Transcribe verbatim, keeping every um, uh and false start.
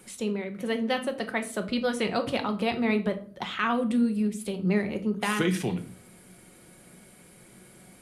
stay married? Because I think that's at the crisis. So people are saying, okay, I'll get married, but how do you stay married? I think that faithfulness.